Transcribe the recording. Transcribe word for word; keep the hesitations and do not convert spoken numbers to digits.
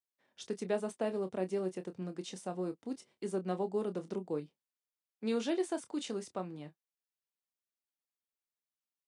Что тебя заставило проделать этот многочасовой путь из одного города в другой? Неужели соскучилась по мне?